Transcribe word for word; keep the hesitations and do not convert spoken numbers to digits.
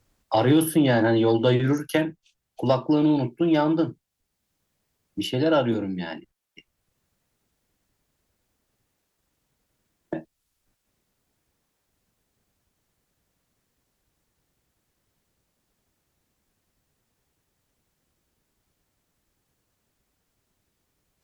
Arıyorsun yani hani yolda yürürken kulaklığını unuttun, yandın. Bir şeyler arıyorum yani.